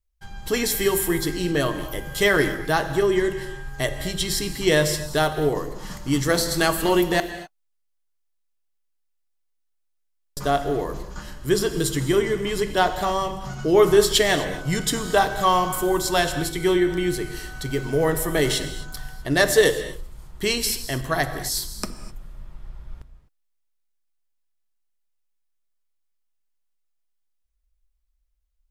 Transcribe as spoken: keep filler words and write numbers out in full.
please feel free to email me at carrier dot gilliard at p g c p s dot org. The address is now floating down. .org. Visit Mister Gilliard Music dot com or this channel, youtube dot com forward slash Mister Gilliard Music, to get more information. And that's it. Peace and practice.